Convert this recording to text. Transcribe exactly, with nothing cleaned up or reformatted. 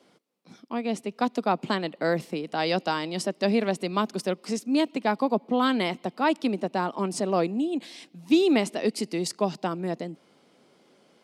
Oikeasti katsokaa Planet Earthia tai jotain, jos ette ole hirveästi matkustellut. Siis miettikää koko planeetta, kaikki mitä täällä on, se loi niin viimeistä yksityiskohtaa myöten